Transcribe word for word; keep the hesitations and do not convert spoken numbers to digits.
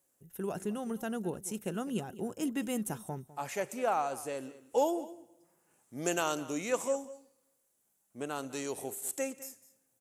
Filwaqt li numru ta' negozji kellhom jagħlqu il-bibien tagħhom. Għax qed jagħżel hu min għandu jieħu, min għandu jieħu ftit